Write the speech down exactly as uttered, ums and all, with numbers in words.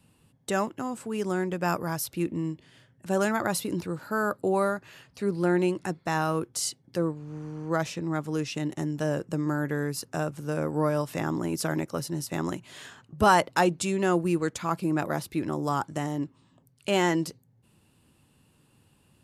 don't know if we learned about Rasputin, if I learned about Rasputin through her or through learning about the Russian Revolution and the, the murders of the royal family, Tsar Nicholas and his family. But I do know we were talking about Rasputin a lot then. And